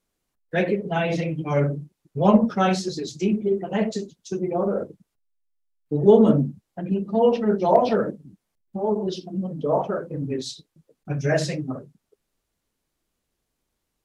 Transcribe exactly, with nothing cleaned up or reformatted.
recognizing how one crisis is deeply connected to the other. The woman, and he called her daughter, called this woman daughter in his addressing her.